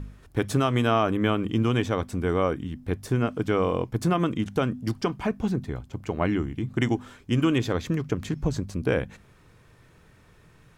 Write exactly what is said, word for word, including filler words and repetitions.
베트남이나 아니면 인도네시아 같은 데가 이 베트남 저 베트남은 일단 육 점 팔 퍼센트예요. 접종 완료율이. 그리고 인도네시아가 십육 점 칠 퍼센트인데